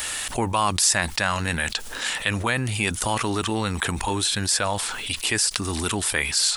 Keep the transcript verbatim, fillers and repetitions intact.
Poor Bob sat down in it, and when he had thought a little and composed himself, he kissed the little face.